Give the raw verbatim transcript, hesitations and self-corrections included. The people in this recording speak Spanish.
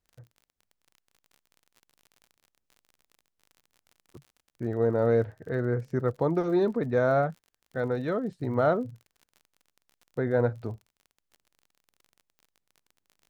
Sí, bueno, a ver, eh, si respondo bien, pues ya gano yo, y si mal, pues ganas tú.